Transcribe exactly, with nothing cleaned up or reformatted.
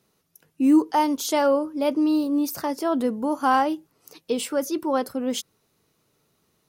Yuan Shao, l'administrateur de Bohai, est choisi pour être le chef.